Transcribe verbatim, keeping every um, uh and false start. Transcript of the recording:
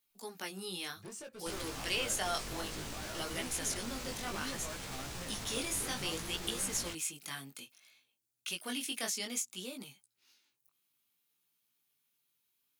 compañía o en tu empresa o en la organización donde trabajas y quieres saber de ese solicitante, qué cualificaciones tiene,